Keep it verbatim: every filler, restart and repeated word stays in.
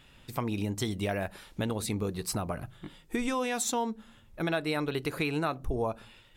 i familjen tidigare men nå sin budget snabbare. Hur gör jag som, jag menar det är ändå lite skillnad på